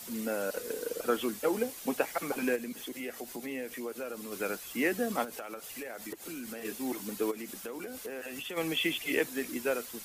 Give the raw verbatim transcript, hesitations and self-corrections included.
رجل دوله متحمل لمسؤوليه حكوميه في وزاره من وزارات السياده، معناتها على اطلاع بكل ما يزور من دواليب الدوله. هشام المشيشي ابذل اداره